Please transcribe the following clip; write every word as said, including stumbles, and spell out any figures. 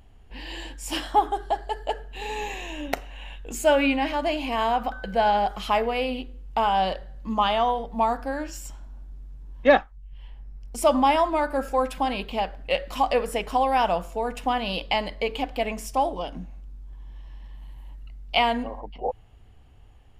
So, so you know how they have the highway uh, mile markers? Yeah. So mile marker four twenty kept, it, it would say Colorado four twenty, and it kept getting stolen. And, oh, boy.